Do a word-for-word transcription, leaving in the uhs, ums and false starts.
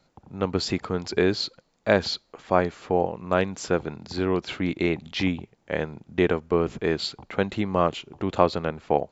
Number sequence is S five four nine seven zero three eight G and date of birth is twenty March two thousand four.